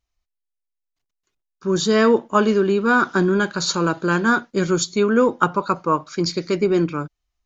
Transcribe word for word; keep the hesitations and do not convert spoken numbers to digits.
Poseu oli d'oliva en una cassola plana i rostiu-lo a poc a poc fins que quedi ben ros.